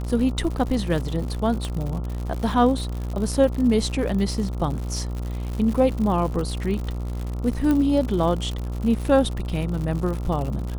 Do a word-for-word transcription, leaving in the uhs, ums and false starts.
so he took up his residence once more at the house of a certain Mister and Missus Bunce, in Great Marlborough Street, with whom he had lodged when he first became a Member of Parliament.